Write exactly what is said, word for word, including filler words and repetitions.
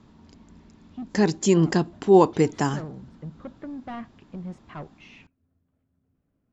Картинка попита. And put them back in his pouch.